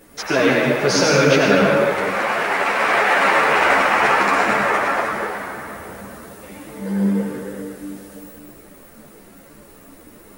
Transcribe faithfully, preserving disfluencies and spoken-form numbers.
Play for solo cello.